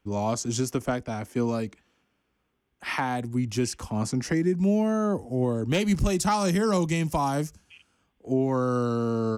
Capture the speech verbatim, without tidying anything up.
lost. It's just the fact that I feel like had we just concentrated more, or maybe play Tyler Hero game five, or